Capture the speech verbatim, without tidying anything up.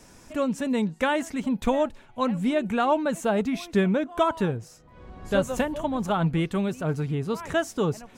uns in den geistlichen Tod und wir glauben, es sei die Stimme Gottes. Das Zentrum unserer Anbetung ist also Jesus Christus.